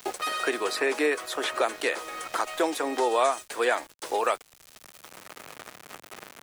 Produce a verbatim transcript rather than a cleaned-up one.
그리고 세계 소식과 함께 각종 정보와 교양, 오락,